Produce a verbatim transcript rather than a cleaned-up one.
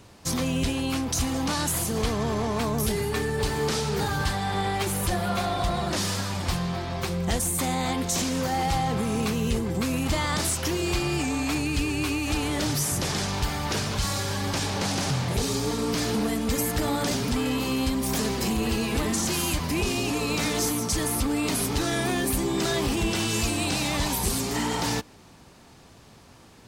Leading to my soul, to my soul, a sanctuary without screams. When the scarlet nymph appears, when she appears, she just whispers in my ears.